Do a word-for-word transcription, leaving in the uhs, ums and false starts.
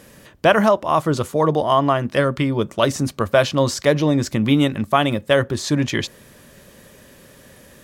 BetterHelp offers affordable online therapy with licensed professionals. Scheduling is convenient, and finding a therapist suited to your